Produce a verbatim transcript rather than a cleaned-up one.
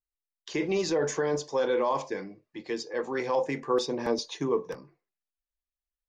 Kidneys are transplanted often because every healthy person has two of them.